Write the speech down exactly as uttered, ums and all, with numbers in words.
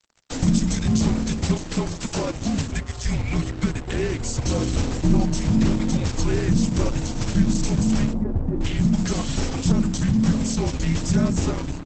Nigga,